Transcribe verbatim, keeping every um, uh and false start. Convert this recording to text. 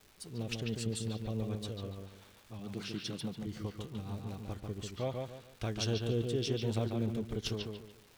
návštevník si musí naplánovať dlhší čas na príchod na, na parkovisko. Takže to je tiež jeden z argumentov, prečo